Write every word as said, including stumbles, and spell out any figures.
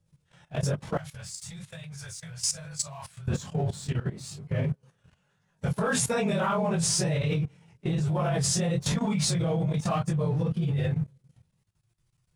as a preface, two things that's going to set us off for this whole series, okay? The first thing that I want to say is what I said two weeks ago when we talked about looking in